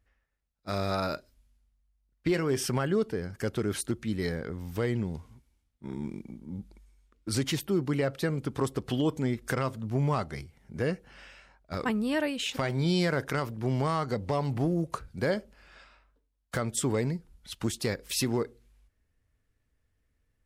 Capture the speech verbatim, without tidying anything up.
Первые самолеты, которые вступили в войну, зачастую были обтянуты просто плотной крафт-бумагой, да? Фанера еще. Фанера, крафт-бумага, бамбук, да? К концу войны, спустя всего